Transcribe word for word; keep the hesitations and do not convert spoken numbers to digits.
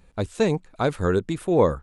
I think I've heard it before.